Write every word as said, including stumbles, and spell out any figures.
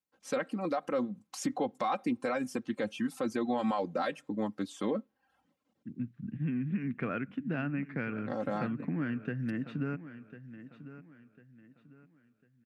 será que não dá para o psicopata entrar nesse aplicativo e fazer alguma maldade com alguma pessoa? Claro que dá, né, cara? Caraca. Sabe como é a internet da...